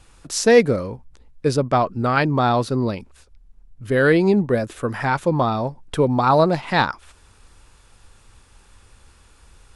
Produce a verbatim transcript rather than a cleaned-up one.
Sago is about nine miles in length, varying in breadth from half a mile to a mile and a half.